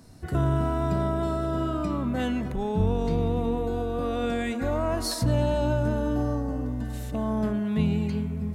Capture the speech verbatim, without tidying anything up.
Come and pour yourself on me.